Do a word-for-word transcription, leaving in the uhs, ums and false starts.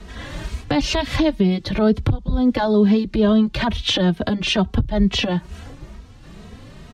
Bellach hefyd, roedd pobl yn galw heibio ein cartref yn siop y pentre.